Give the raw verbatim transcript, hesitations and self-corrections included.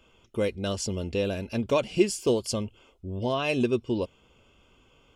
great Nelson Mandela and, and got his thoughts on why Liverpool